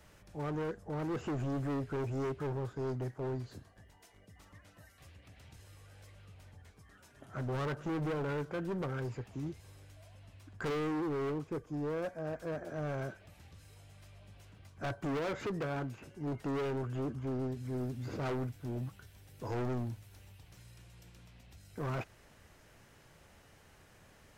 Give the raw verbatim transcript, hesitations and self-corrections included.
Olha, olha esse vídeo aí que eu enviei pra vocês depois. Agora aqui o delay tá demais aqui. Creio eu que aqui é, é, é, é a pior cidade em termos de, de, de, de saúde pública. Ruim. Eu acho